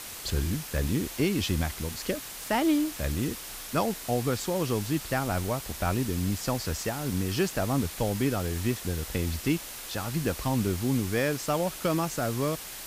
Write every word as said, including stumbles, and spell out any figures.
Salut. Salut. Et j'ai Marc-Claude Duquette. Salut. Salut. Donc, on reçoit aujourd'hui Pierre Lavoie pour parler de mission sociale, mais juste avant de tomber dans le vif de notre invité, j'ai envie de prendre de vos nouvelles, savoir comment ça va,